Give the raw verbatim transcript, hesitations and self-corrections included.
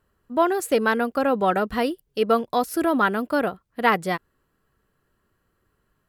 ବଣ ସେମାନଙ୍କର ବଡ଼ଭାଇ ଏବଂ ଅସୁରମାନଙ୍କର ରାଜା ।